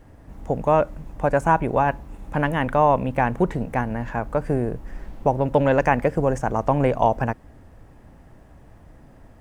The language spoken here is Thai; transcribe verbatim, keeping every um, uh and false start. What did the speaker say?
ผมก็พอจะทราบอยู่ว่าพนักงานก็มีการพูดถึงกันนะครับก็คือบอกตรงๆเลยละกันก็คือบริษัทเราต้องเลย์ออฟพนัก